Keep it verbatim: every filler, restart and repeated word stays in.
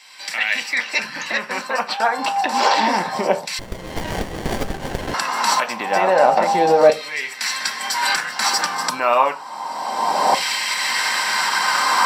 Alright. I can do that. No, no, I'll take you the right way. No.